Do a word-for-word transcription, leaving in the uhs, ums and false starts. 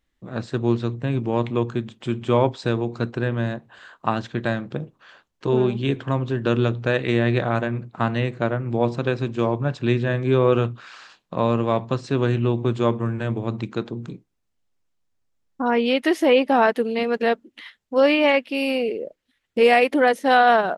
ऐसे बोल सकते हैं कि बहुत लोग के जो जॉब्स है वो खतरे में है आज के टाइम पे। तो हम्म। ये थोड़ा मुझे डर लगता है, एआई के आरन आने के कारण बहुत सारे ऐसे जॉब ना चली जाएंगी, और और वापस से वही लोगों को जॉब ढूंढने में बहुत दिक्कत होगी। हाँ, ये तो सही कहा तुमने। मतलब वही है कि एआई थोड़ा सा